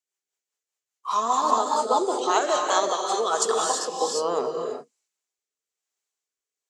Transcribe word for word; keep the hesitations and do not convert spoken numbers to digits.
아 나 그거 한번 봐야겠다. 나 그건 아직 안 봤었거든.